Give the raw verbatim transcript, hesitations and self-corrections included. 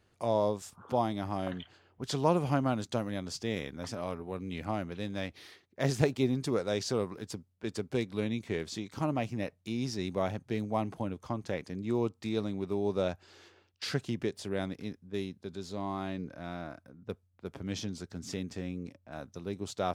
of buying a home, which a lot of homeowners don't really understand. They say, "Oh, I want a new home," but then they, as they get into it, they sort of it's a it's a big learning curve. So you're kind of making that easy by being one point of contact, and you're dealing with all the tricky bits around the the, the design, uh, the the permissions, the consenting, uh, the legal stuff,